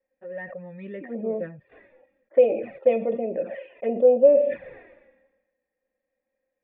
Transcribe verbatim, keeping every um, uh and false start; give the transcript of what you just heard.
Hablan como mil excusas. Uh-huh. Sí, cien por ciento. Entonces,